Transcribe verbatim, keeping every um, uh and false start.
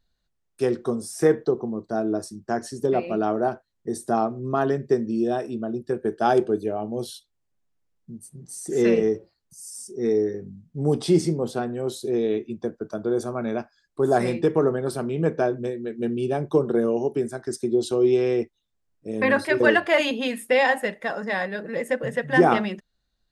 que el concepto como tal, la sintaxis de la sí. palabra está mal entendida y mal interpretada, y pues llevamos eh, sí. eh, muchísimos años eh, interpretando de esa manera, pues la sí. gente, por lo menos a mí, me, me, me, me miran con reojo, piensan que es que yo soy... Eh, eh, Pero no ¿qué sé, fue lo que dijiste acerca, o sea, lo, ese, ese planteamiento?